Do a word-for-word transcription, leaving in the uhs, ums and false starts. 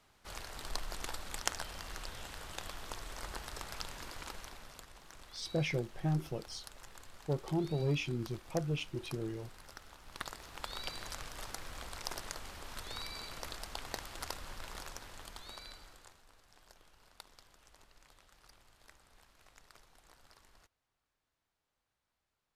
Special pamphlets or compilations of published material.